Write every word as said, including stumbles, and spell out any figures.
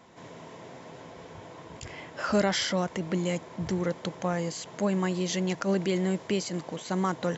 хорошо а ты блядь дура тупая спой моей жене колыбельную песенку сама только